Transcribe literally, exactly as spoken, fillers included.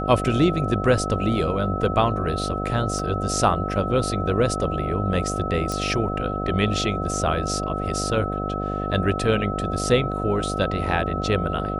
After leaving the breast of Leo and the boundaries of Cancer, the Sun traversing the rest of Leo makes the days shorter, diminishing the size of his circuit, and returning to the same course that he had in Gemini.